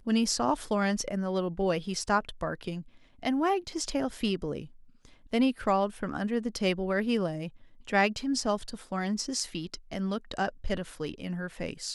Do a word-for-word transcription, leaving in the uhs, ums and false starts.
When he saw Florence and the little boy, he stopped barking and wagged his tail feebly. Then he crawled from under the table where he lay, dragged himself to Florence's feet, and looked up pitifully in her face.